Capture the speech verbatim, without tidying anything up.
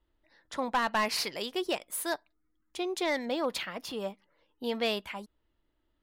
冲爸爸使了一个眼色，真正没有察觉，因为他